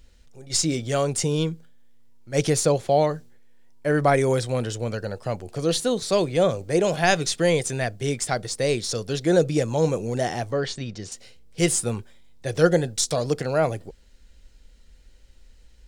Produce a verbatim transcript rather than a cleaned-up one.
when you see a young team make it so far, everybody always wonders when they're going to crumble because they're still so young. They don't have experience in that big type of stage. So there's going to be a moment when that adversity just hits them that they're going to start looking around like,